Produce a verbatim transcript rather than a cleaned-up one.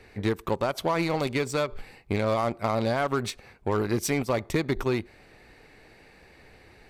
difficult. That's why he only gives up, you know, on, on average, or it seems like typically